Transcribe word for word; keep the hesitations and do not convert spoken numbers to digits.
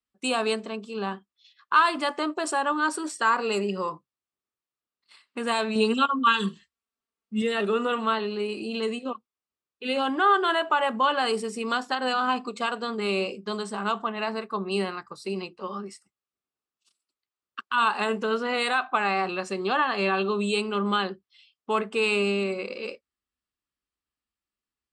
Tía, bien tranquila. Ay, ya te empezaron a asustar, le dijo. O sea, bien normal, bien algo normal. Y le, y le dijo, y le dijo, no, no le pares bola. Dice, si más tarde vas a escuchar donde, donde se van a poner a hacer comida en la cocina y todo, dice. Ah, entonces era para la señora, era algo bien normal, porque